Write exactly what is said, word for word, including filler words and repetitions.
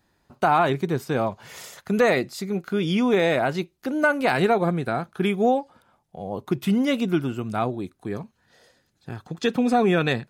다 이렇게 됐어요. 근데 지금 그 이후에 아직 끝난 게 아니라고 합니다. 그리고 어, 그 뒷얘기들도 좀 나오고 있고요. 자, 국제통상위원회